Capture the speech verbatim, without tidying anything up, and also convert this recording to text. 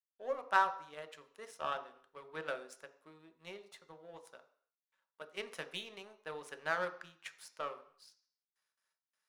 All about the edge of this island were willows that grew nearly to the water, but intervening there was a narrow beach of stones.